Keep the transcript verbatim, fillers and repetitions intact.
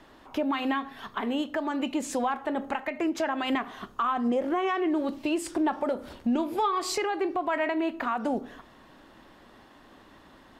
వాక్యమైన అనేక మందికి సువార్తను ప్రకటించడమైన ఆ నిర్ణయాన్ని నువ్వు తీసుకున్నప్పుడు నువ్వు ఆశీర్వదింపబడమే కాదు,